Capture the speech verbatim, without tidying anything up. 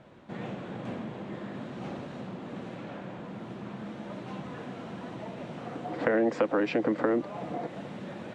Fairing separation confirmed.